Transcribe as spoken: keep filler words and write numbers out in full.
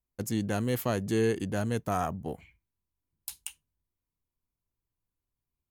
àti ìdá mẹ́fà jẹ́ ìdá mẹ́ta àbọ̀.